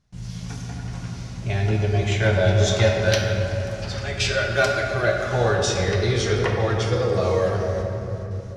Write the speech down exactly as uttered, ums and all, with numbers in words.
Yeah, I need to make sure that I just get the, to make sure I've got the correct chords here. These are the chords for the lower.